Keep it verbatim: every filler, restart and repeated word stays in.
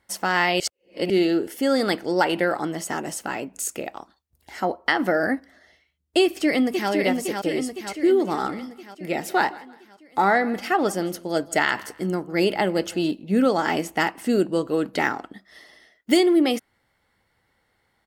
satisfied to feeling like lighter on the satisfied scale. However, if you're in the calorie deficit phase too long, guess what? Our metabolisms will adapt and the rate at which we utilize that food will go down. Then we may